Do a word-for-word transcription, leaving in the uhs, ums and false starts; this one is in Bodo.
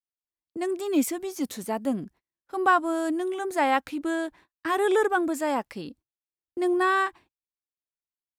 नों दिनैसो बिजि थुजादों, होमबाबो नों लोमजायाखैबो आरो लोरबांबो जायाखै। नोंना